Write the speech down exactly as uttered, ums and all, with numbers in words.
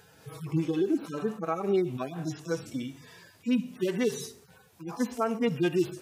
साजिद फरार ने एक बात डिस्कस की कि जजेस, पाकिस्तान के जजेस